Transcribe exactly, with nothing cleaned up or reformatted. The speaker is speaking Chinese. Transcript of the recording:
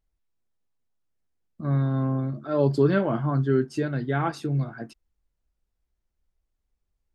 嗯，哎，我昨天晚上就是煎了鸭胸啊，还挺